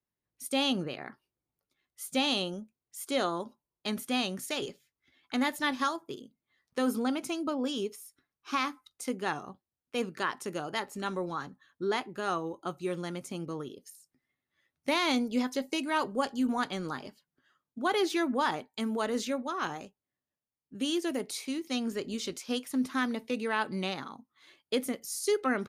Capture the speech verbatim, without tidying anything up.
staying there, staying still, and staying safe. And that's not healthy. Those limiting beliefs have to go. They've got to go. That's number one. Let go of your limiting beliefs. Then you have to figure out what you want in life. What is your what and what is your why? These are the two things that you should take some time to figure out now. It's super important